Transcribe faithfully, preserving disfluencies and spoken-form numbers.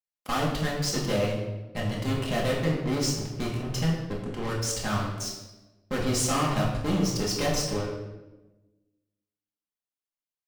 five times a day, and the Duke had every reason to be content with the dwarf's talents, for he saw how pleased his guests were.